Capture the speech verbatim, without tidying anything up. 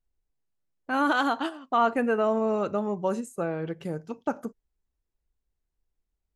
아, 아, 근데 너무, 너무 멋있어요. 이렇게 뚝딱뚝